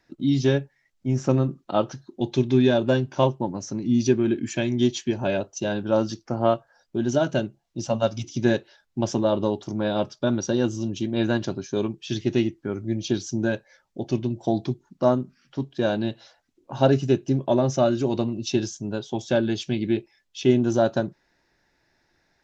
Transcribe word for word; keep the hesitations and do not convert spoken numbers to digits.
iyice insanın artık oturduğu yerden kalkmamasını, iyice böyle üşengeç bir hayat. Yani birazcık daha böyle zaten insanlar gitgide masalarda oturmaya artık ben mesela yazılımcıyım, evden çalışıyorum, şirkete gitmiyorum. Gün içerisinde oturduğum koltuktan tut yani hareket ettiğim alan sadece odanın içerisinde. Sosyalleşme gibi şeyin de zaten